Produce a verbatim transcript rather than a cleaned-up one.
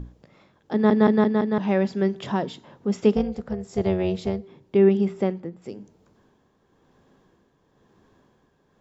Another harassment charge was taken into consideration during his sentencing.